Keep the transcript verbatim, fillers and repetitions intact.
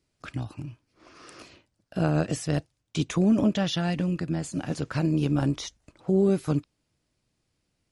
Knochen. Äh, es wird die Tonunterscheidung gemessen, also kann jemand hohe von